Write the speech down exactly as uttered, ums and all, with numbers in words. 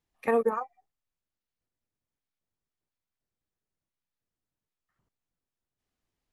كانوا بيلعبوا.